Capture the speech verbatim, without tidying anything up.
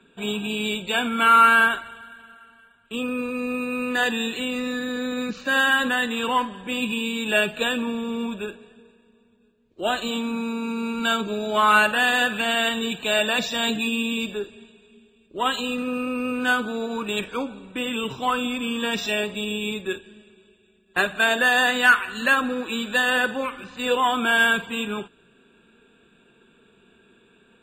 به جمعا إن الإنسان لربه لكنود وإنه على ذلك لشهيد وإنه لحب الخير لشديد أفلا يعلم إذا بعثر ما في القبور